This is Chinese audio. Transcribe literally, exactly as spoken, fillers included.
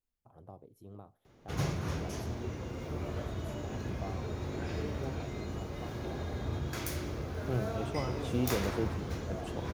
早上到北京嘛，然后嗯，没错啊，七一点的飞机还不错。